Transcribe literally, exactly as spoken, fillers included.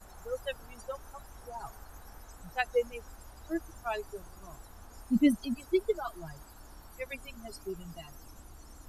Those type of reviews don't help you out. In fact, they may hurt the product overall. Because if you think about life, everything has good and bad.